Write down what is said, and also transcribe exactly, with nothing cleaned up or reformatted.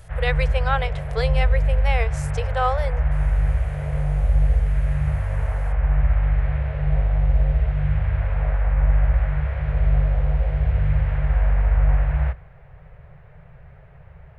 Put everything on it, fling everything there, stick it all in.